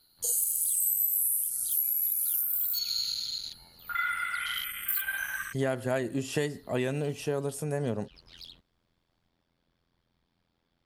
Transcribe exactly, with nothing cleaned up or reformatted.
Ya hayır, üç şey yanına üç şey alırsın demiyorum.